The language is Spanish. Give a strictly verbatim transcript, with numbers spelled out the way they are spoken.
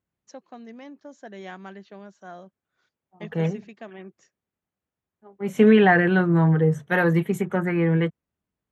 Esos condimentos se le llama lechón asado, Ok, específicamente. muy similares los nombres, pero es difícil conseguir un lechón.